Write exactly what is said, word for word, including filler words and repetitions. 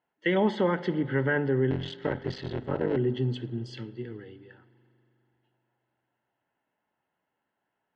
They also actively prevent the religious practices of other religions within Saudi Arabia.